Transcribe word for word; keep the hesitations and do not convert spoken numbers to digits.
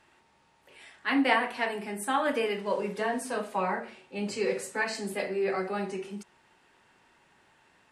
I'm back, having consolidated what we've done so far into expressions that we are going to continue